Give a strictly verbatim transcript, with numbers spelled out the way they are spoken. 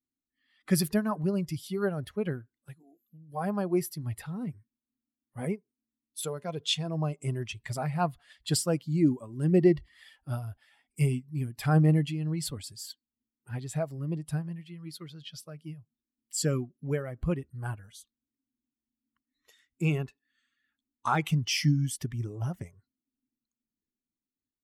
Because if they're not willing to hear it on Twitter, like, why am I wasting my time? Right? So I got to channel my energy because I have, just like you, a limited, uh, a, you know, time, energy, and resources. I just have limited time, energy, and resources just like you. So where I put it matters. And I can choose to be loving.